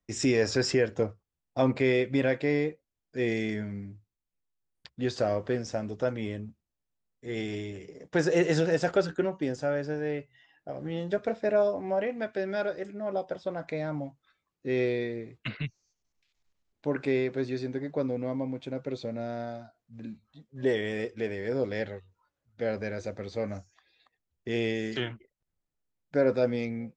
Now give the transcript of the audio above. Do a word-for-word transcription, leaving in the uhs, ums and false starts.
Y sí, eso es cierto. Aunque mira que em, yo estaba pensando también, eh, pues e- eso, esas cosas que uno piensa a veces de, "A mí, yo prefiero morirme primero, él no la persona que amo. Eh, Porque pues yo siento que cuando uno ama mucho a una persona, le, debe- le debe doler perder a esa persona. Sí, Eh, pero también